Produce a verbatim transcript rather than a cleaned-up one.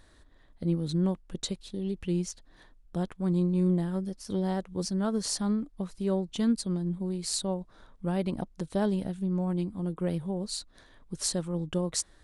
and he was not particularly pleased. But when he knew now that the lad was another son of the old gentleman who he saw riding up the valley every morning on a grey horse, with several dogs